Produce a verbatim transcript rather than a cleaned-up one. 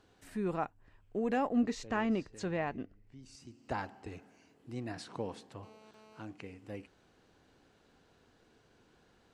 Führer oder um gesteinigt zu werden.